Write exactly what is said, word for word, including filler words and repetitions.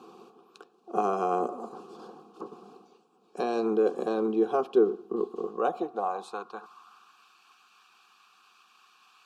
Uh, and and you have to recognize that